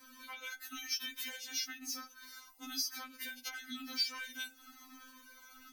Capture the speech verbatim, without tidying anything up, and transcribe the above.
Alle Knie steht gleiche Schwänzer, und es kann kein Teufel unterscheiden.